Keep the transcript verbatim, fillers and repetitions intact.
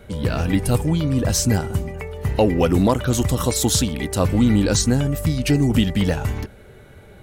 لتقويم الأسنان، أول مركز تخصصي لتقويم الأسنان في جنوب البلاد.